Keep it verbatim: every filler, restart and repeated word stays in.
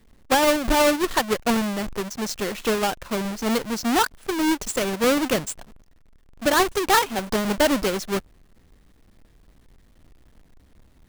Well, well, you have your own methods, Mister Sherlock Holmes, and it was not for me to say a word against them. But I think I have done a better day's work